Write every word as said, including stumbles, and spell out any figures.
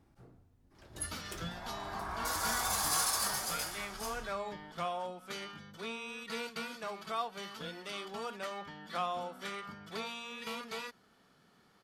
When there were no crawfish, we didn't eat no crawfish. When there were no crawfish, we